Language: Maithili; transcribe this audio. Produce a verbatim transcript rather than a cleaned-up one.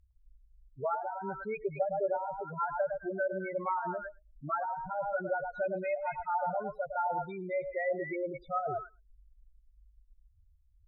वाराणसी गजरात घाटक पुनर्निर्माण मराठा संरक्षण में अठारहम शताब्दी में कयल गेल छल।